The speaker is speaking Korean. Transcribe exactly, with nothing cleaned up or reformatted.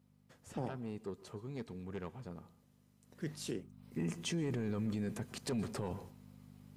사람이 어. 또 적응의 동물이라고 하잖아. 그치. 일주일을 넘기는 딱 기점부터